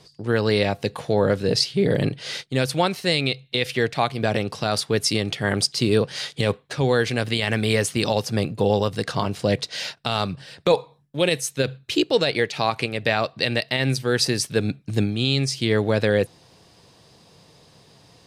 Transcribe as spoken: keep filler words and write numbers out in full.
really at the core of this here. And, you know, it's one thing if you're talking about it in Clausewitzian terms to, you know, coercion of the enemy as the ultimate goal of the conflict. Um, but when it's the people that you're talking about and the ends versus the the means here, whether it's